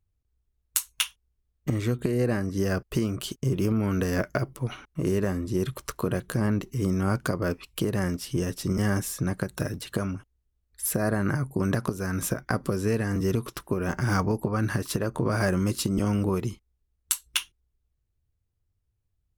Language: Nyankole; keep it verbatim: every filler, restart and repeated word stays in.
Enjoka ey'erangi ya pinki eri omunda ya apo ey'erangi erikutukura kandi eineho akababi k'erangi ya kinyaatsi n'akataagi kamwe. Sarah nakunda kuzaanisa apo z'erangi erikutukura ahabw'okuba nihakira kuba harimu ekinyongori.